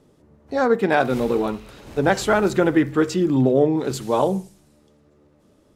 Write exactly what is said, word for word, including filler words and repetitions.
Yeah, we can add another one. The next round is going to be pretty long as well.